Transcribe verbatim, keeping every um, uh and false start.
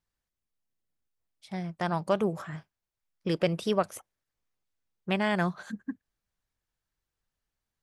ใช่แต่น้องก็ดูค่ะหรือเป็นที่วัคซีนไม่น่าเนาะ